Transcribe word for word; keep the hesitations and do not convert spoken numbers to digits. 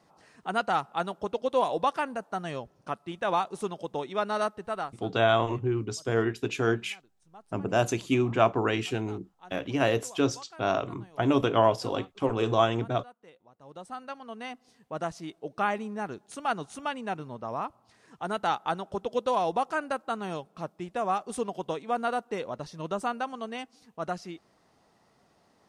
あなた、あのことことはおバカンだったのよ。買っていたわ、嘘のことを言わなだってただ。People down who disparage the church, um, but that's a huge operation. Uh, yeah, it's just, um, I know they are also like totally lying about. 小田さんだものね。私、お帰りになる。妻の妻になるのだわ。あなた、あのことことはおバカンだったのよ。買っていたわ、嘘のことを言わなだって私の小田さんだものね。私。